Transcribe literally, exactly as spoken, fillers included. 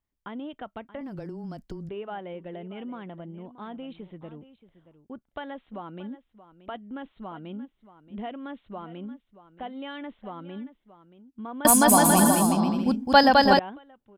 ಅನೇಕ ಪಟ್ಟಣಗಳು ಮತ್ತು ದೇವಾಲಯಗಳ ನಿರ್ಮಾಣವನ್ನು ಆದೇಶಿಸಿದರು. ಉತ್ಪಲಸ್ವಾಮಿನ್, ಪದ್ಮಸ್ವಾಮಿನ್, ಧರ್ಮಸ್ವಾಮಿನ್, ಕಲ್ಯಾಣಸ್ವಾಮಿನ್, ಮಮಸ್ವಾಮಿನ್, ಉತ್ಪಲಪುರ,